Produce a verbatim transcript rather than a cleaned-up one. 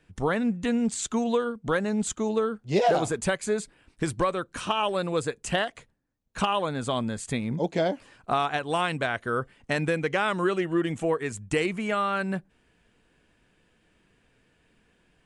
Brendan Schooler, Brennan Schooler, yeah. that was at Texas. His brother Colin was at Tech. Colin is on this team. Okay. Uh, at linebacker. And then the guy I'm really rooting for is Davion